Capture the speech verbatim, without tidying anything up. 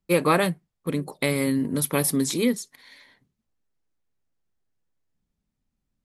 E agora, por, enqu- é, nos próximos dias?